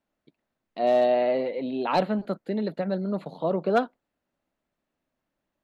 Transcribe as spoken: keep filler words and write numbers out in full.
آه اللي عارف انت الطين اللي بتعمل منه فخار وكده.